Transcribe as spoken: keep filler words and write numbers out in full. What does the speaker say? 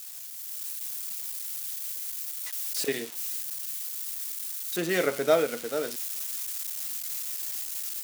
Sí. Sí, sí, respetable, respetable.